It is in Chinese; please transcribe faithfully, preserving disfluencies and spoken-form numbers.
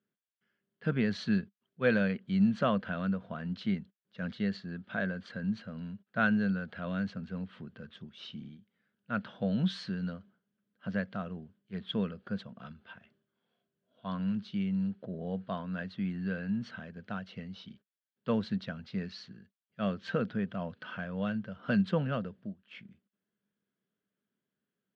特别是为了营造台湾的环境，蒋介石派了陈诚担任了台湾省政府的主席。那同时呢，他在大陆也做了各种安排，黄金、国宝乃至于人才的大迁徙，都是蒋介石要撤退到台湾的很重要的布局。